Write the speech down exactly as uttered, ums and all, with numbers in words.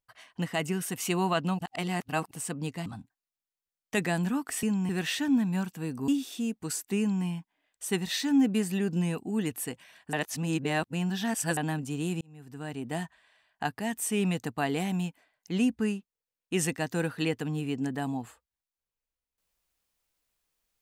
находился всего в одном от особняка. Таганрог — сын совершенно мертвый город. Тихие, пустынные, совершенно безлюдные улицы, за нам деревьями в два ряда, акациями, тополями, липой, из-за которых летом не видно домов.